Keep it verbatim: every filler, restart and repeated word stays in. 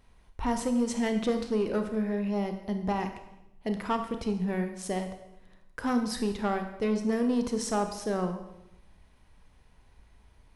passing his hand gently over her head and back, and comforting her, said, "Come, sweetheart, there is no need to sob so."